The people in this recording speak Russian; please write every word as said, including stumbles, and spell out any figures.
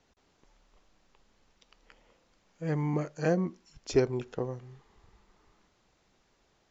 эмма м и темникова